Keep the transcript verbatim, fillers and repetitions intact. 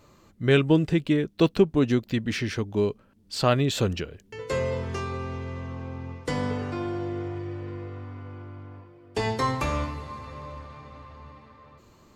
Melbourne থেকে তথ্য প্রযুক্তি বিশেষজ্ঞ সানি সঞ্জয়।